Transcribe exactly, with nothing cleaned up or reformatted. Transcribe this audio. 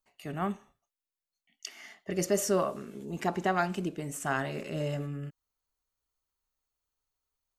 specchio, no? Perché spesso mm, mi capitava anche di pensare, ehm,